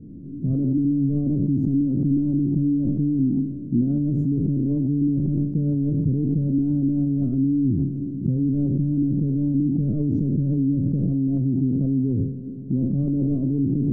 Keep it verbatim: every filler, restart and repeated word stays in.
قال ابن المبارك: سمعت مالكا يقول: لا يصلح الرجل حتى يترك ما لا يعنيه، فإذا كان كذلك أوشك أن يفتح الله في قلبه. وقال بعض الحكام: